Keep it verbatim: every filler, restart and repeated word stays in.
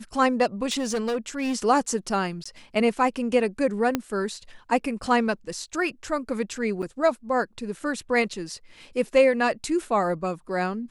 I've climbed up bushes and low trees lots of times, and if I can get a good run first, I can climb up the straight trunk of a tree with rough bark to the first branches, if they are not too far above ground.